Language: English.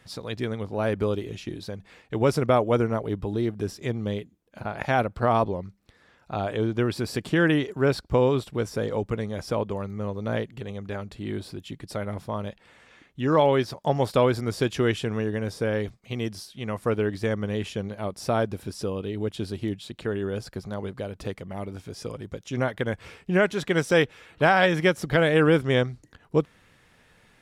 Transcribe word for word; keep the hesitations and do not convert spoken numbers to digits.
certainly dealing with liability issues. And it wasn't about whether or not we believed this inmate uh, had a problem. Uh, it, there was a security risk posed with, say, opening a cell door in the middle of the night, getting him down to you so that you could sign off on it. You're always, almost always in the situation where you're going to say he needs, you know, further examination outside the facility, which is a huge security risk because now we've got to take him out of the facility. But you're not going to, you're not just going to say, nah, he's got some kind of arrhythmia. Well,